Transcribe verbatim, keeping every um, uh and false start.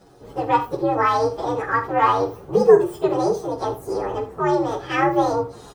the rest of your life and authorize legal discrimination against you in employment, housing,